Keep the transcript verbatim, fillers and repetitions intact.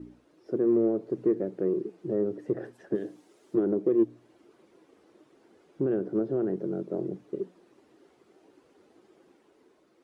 それもちょっというかやっぱり大学生活まあ残りまでは楽しまないとなとは思って